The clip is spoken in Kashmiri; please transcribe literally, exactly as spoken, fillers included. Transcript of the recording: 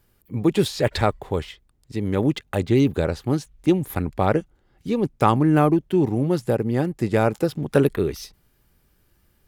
بہٕ چھس سیٹھاہ خوش ز مےٚ وچھ عجٲیب گرس منٛز تم فن پارٕ یم تامل ناڈو تہٕ رومس درمیان تجارتس متعلق ٲسۍ۔